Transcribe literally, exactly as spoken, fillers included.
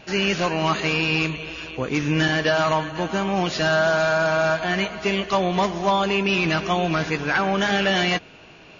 العزيز الرحيم وإذ نادى ربك موسى أن ائت القوم الظالمين قوم فرعون ألا